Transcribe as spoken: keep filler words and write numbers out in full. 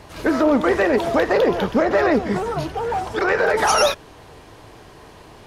Rồi, métele, métele, métele. Métele, cabrón.